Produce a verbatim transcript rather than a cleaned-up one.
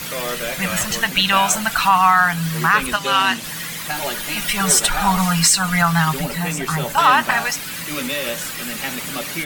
We listen to the Beatles in the car and laughed a lot. It feels totally surreal now because I thought I was doing this and then having to come up here.